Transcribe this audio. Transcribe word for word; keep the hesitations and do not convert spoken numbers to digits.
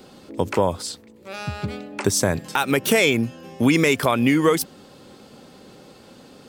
Of course. The scent. At McCain, we make our new roast